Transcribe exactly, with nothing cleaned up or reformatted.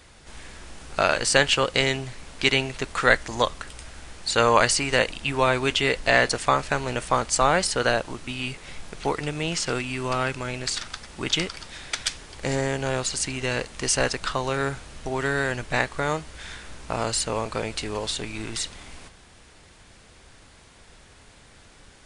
uh, essential in getting the correct look. So I see that U I widget adds a font family and a font size, so that would be important to me. So U I minus widget. And I also see that this adds a color, border, and a background. Uh, so I'm going to also use